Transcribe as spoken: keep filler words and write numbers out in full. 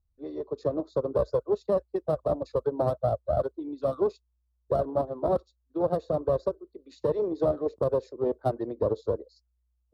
یک و چهل و نه صدم درصد رشد کرد که تقریبا مشابه ماه قبل. البته میزان رشد در ماه مارس دو و هشت درصد بود که بیشترین میزان رشد بعد از شروع پاندمی در استرالیا است.